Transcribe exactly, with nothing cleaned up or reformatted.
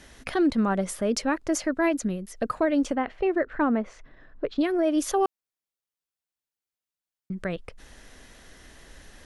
come to modestly to act as her bridesmaids, according to that favorite promise which young ladies so often break.